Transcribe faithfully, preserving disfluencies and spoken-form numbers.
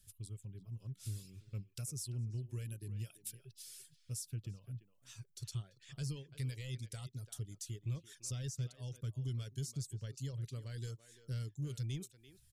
Friseur von dem anderen. Mhm. Das ist so ein No-Brainer, der mir einfällt. Was fällt dir noch ein? Total. Also generell die Datenaktualität, ne? Sei es halt auch bei Google My Business, wobei die auch mittlerweile äh, Google Unternehmens